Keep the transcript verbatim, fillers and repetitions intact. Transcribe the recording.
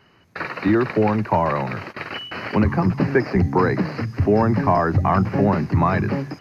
Dear foreign car owner, when it comes to fixing brakes, foreign cars aren't foreign to Midas.